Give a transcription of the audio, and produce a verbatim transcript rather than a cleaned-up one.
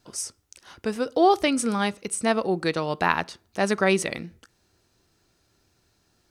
But for all things in life, it's never all good or all bad. There's a grey zone.